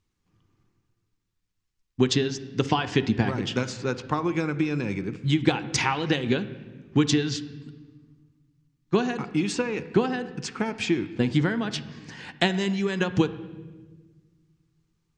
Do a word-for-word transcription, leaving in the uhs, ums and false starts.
which is the five fifty package. Right. That's that's probably going to be a negative. You've got Talladega, which is, go ahead. Uh, you say it. Go ahead. It's a crapshoot. Thank you very much. And then you end up with